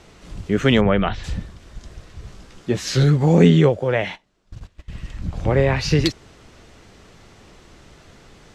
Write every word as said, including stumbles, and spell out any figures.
いうふうに思います。いや、すごいよ、これ。これ足、